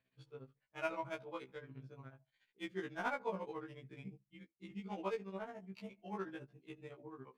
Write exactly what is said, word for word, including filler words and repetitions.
and stuff, and I don't have to wait thirty minutes in line. If you're not going to order anything, you if you're going to wait in line, you can't order nothing in that world.